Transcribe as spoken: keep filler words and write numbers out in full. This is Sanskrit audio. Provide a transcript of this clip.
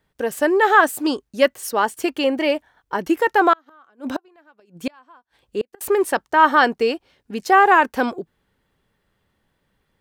प्रसन्नः अस्मि यत् स्वास्थ्यकेन्द्रे अधिकतमाः अनुभविनः वैद्याः एतस्मिन् सप्ताहान्ते विचारार्थम् उपविशन्ति।